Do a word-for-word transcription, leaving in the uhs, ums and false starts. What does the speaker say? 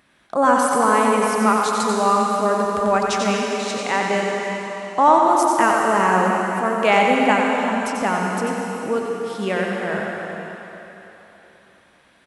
Last line is much too long for the poetry, she added, almost out loud, forgetting that Humpty Dumpty would hear her.